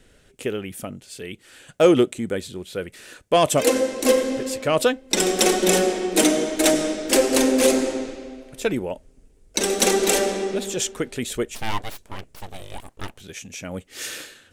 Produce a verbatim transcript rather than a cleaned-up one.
Killerly fun to see. Oh, look, Cubase is autosaving. Bartok, pizzicato. I tell you what, let's just quickly switch now at this point to the uh, position, shall we?